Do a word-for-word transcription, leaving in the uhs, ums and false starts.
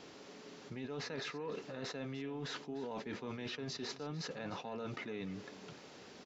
Middlesex Road, S M U School of Information Systems and Holland Plain.